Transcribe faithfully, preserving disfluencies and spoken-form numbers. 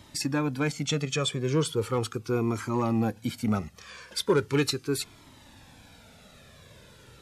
си дават двайсет и четири часови дежурства в ромската махала на Ихтиман. Според полицията си